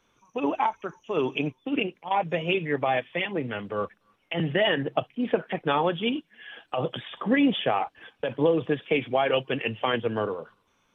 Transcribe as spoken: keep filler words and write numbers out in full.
clue after clue, including odd behavior by a family member, and then a piece of technology, a, a screenshot that blows this case wide open and finds a murderer.